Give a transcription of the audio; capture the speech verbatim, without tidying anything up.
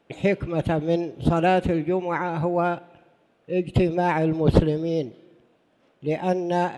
الحكمة من صلاة الجمعة هو اجتماع المسلمين، لأن